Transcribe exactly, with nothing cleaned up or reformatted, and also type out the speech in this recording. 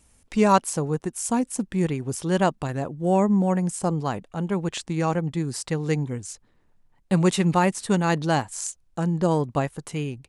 Piazza, with its sights of beauty, was lit up by that warm morning sunlight under which the autumn dew still lingers, and which invites to an idlesse, undulled by fatigue.